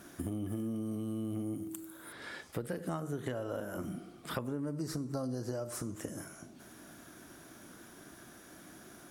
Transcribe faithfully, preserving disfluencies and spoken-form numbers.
पता है कहाँ से ख्याल आया? खबरें मैं भी सुनता हूँ जैसे आप सुनते हैं।